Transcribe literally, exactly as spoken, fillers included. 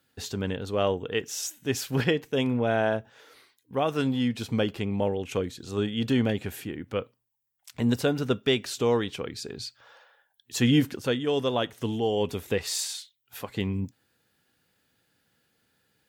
just a minute as well. It's this weird thing where rather than you just making moral choices, you do make a few, but in the terms of the big story choices, so you've so you're the like the lord of this fucking